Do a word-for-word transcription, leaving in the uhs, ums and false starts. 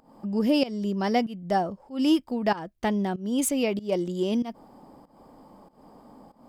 ಗುಹೆಯಲ್ಲಿ ಮಲಗಿದ್ದ ಹುಲಿ ಕೂಡ ತನ್ನ ಮೀಸೆಯಡಿಯಲ್ಲಿಯೇ ನಕ್ಕು.